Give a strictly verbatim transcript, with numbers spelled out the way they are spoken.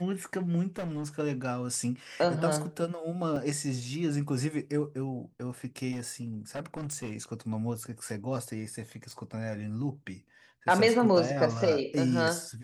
música, muita música legal, assim. Eu tava Aham. escutando uma esses dias, inclusive, eu, eu, eu fiquei assim, sabe quando você escuta uma música que você gosta e aí você fica escutando ela em loop? Você A só mesma escuta música, ela, sei. Aham. isso,